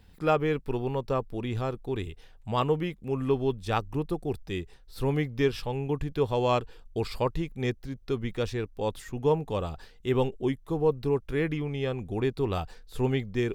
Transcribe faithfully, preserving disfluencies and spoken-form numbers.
বিপ্লবের প্রবণতা পরিহার করে মানবিক মূল্যবোধ জাগ্রত করতে, শ্রমিকদের সংগঠিত হওয়ার ও সঠিক নেতৃত্ব বিকাশের পথ সুগম করা এবং ঐক্যবদ্ধ ট্রেড ইউনিয়ন গড়ে তোলা শ্রমিকদের